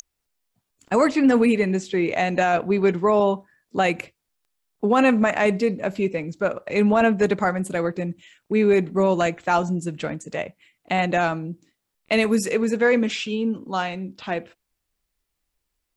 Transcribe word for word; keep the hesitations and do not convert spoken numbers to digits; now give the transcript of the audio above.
I worked in the weed industry, and uh, we would roll like one of my, I did a few things, but in one of the departments that I worked in, we would roll like thousands of joints a day. And, um, and it was, it was a very machine line type